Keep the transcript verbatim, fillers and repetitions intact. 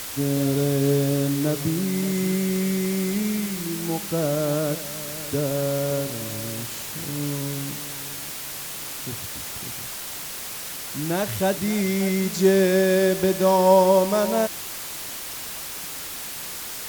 Nabi Muqaddar نه خدیجه به دامن